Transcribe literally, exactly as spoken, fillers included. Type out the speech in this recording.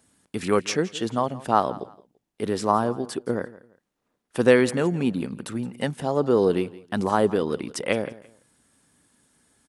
If your church is not infallible, it is liable to err, for there is no medium between infallibility and liability to err.